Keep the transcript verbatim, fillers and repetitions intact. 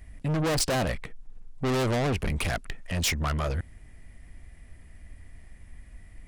"In the west attic, where they have always been kept," answered my mother.